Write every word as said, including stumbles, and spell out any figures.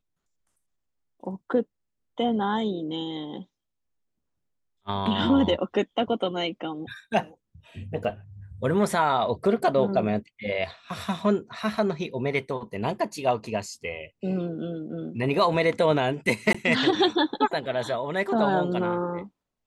送ってないね。今まで送ったことないかも。なんか、俺もさ、送るかどうか迷ってて、うん、母, 母の日おめでとうってなんか違う気がして、うんうんうん、何がおめでとうなんて、お母さんからさ、同じこと思うかなって。